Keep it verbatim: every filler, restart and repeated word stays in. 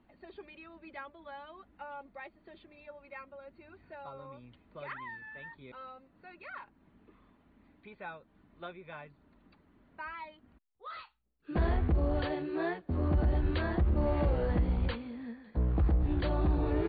Social media will be down below. Um, Bryce's social media will be down below too. So follow me, plug yeah. me. Thank you. Um, so yeah. Peace out. Love you guys. Bye. What? My boy, my boy, my boy. Don't